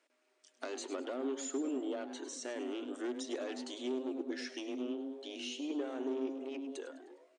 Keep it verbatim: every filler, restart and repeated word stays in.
Als Madame Sun Yat-sen wird sie als diejenige beschrieben, die China liebte.